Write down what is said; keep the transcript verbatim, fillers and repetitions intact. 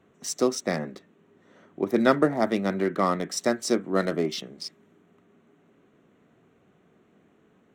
still stand, with a number having undergone extensive renovations.